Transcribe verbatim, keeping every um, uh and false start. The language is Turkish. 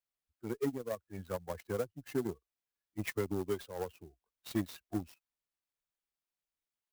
Ege ve Akdeniz'den başlayarak yükseliyor. İç ve doğuda ise hava soğuk. Sis, buz.